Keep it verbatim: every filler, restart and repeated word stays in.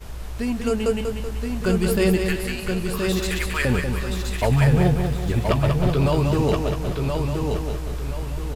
దీంట్లో కనిపిస్తాయని కనిపిస్తాయని అమ్మో ఎంత అద్భుతంగా ఉందో అద్భుతంగా ఉందో